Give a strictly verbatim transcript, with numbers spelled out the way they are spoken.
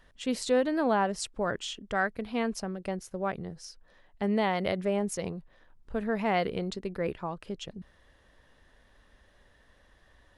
She stood in the latticed porch, dark and handsome against the whiteness, and then, advancing, put her head into the great hall kitchen.